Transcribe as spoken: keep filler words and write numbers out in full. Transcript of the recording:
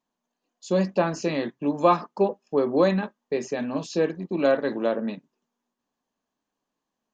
Su estancia en el club vasco fue buena pese a no ser titular regularmente.